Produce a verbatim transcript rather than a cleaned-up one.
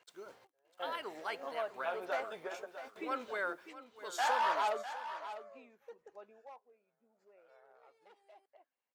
It's good. I like that round. One where, well, someone... I'll give you food, but the work where you do well.